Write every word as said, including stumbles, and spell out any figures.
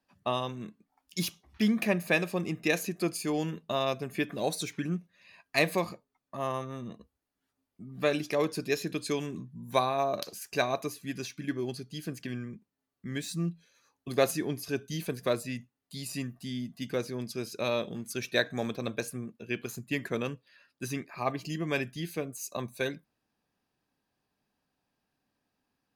Ähm, ich bin kein Fan davon, in der Situation äh, den vierten auszuspielen. Einfach, ähm, weil ich glaube, zu der Situation war es klar, dass wir das Spiel über unsere Defense gewinnen müssen und quasi unsere Defense quasi die sind, die, die quasi unseres, äh, unsere Stärken momentan am besten repräsentieren können. Deswegen habe ich lieber meine Defense am Feld